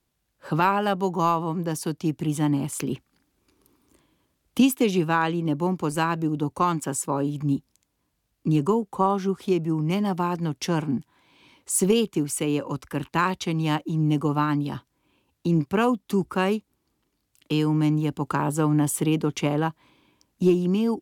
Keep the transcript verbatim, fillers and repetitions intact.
Hvala bogovom, da so ti prizanesli. Tiste živali ne bom pozabil do konca svojih dni. Njegov kožuh je bil nenavadno črn, svetil se je od krtačenja in negovanja. In prav tukaj, Evmen je pokazal na sredo čela, je imel